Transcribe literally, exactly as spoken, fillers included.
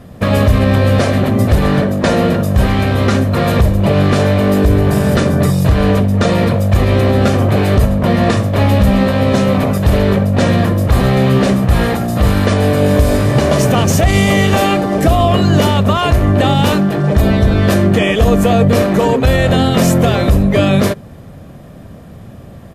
Come una stanga